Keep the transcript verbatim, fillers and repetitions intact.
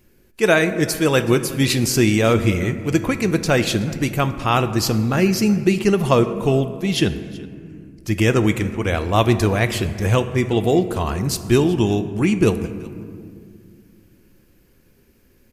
G'day, it's Phil Edwards, Vision C E O here, with a quick invitation to become part of this amazing beacon of hope called Vision. Together we can put our love into action to help people of all kinds build or rebuild them.